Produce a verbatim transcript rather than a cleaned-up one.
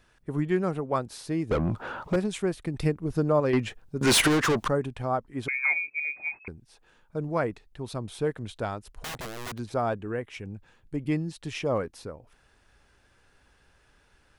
If we do not at once see them, let us rest content with the knowledge that the spiritual prototype is and wait till some circumstance pointing in the desired direction begins to show itself.